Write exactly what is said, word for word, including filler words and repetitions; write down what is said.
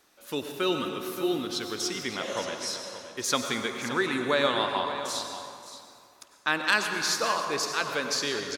Fulfillment, the fullness of receiving that promise, is something that can really weigh on our hearts. And as we start this Advent series,